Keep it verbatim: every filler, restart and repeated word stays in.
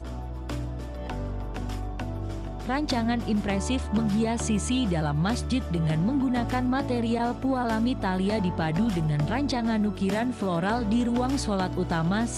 Rancangan impresif menghias sisi dalam masjid dengan menggunakan material pualam Italia dipadu dengan rancangan ukiran floral di ruang sholat utama